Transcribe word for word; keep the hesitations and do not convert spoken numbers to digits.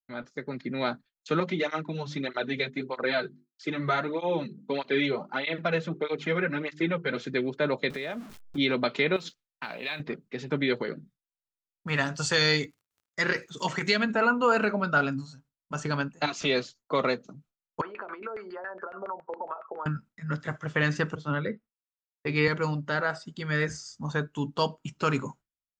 cinemática continúa, solo que llaman como cinemática en tiempo real. Sin embargo, como te digo, a mí me parece un juego chévere, no es mi estilo, pero si te gustan los G T A y los vaqueros, adelante, que es este videojuego. Mira, entonces, es re- objetivamente hablando, es recomendable, entonces, básicamente. Así es, correcto. Oye, Camilo, y ya entrándonos un poco más como en, en nuestras preferencias personales, te quería preguntar así que me des, no sé, tu top histórico.